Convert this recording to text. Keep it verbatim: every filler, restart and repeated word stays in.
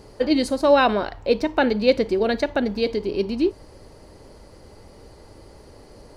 ɗiɗi so sowama e capanɗe jeetati wona capanɗe jeetati e ɗiɗi